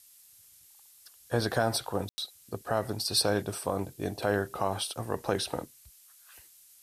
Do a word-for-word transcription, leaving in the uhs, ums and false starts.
As a consequence, the province decided to fund the entire cost of replacement.